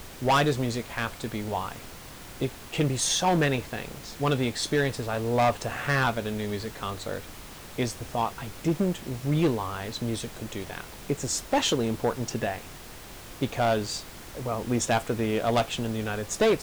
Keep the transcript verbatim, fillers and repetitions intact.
Why does music have to be why? It can be so many things. One of the experiences I love to have at a new music concert is the thought, I didn't realize music could do that. It's especially important today because, well, at least after the election in the United States,